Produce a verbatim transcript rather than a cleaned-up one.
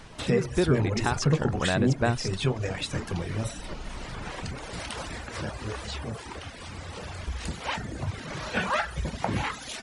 He was bitterly taciturn when at his best.